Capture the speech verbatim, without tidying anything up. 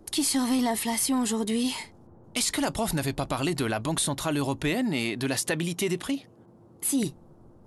Qui surveille l'inflation aujourd'hui? Est-ce que la prof n'avait pas parlé de la Banque Centrale Européenne et de la stabilité des prix? Si.